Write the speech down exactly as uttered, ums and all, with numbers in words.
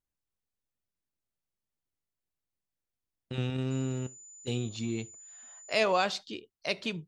Hum, entendi. É, eu acho que é que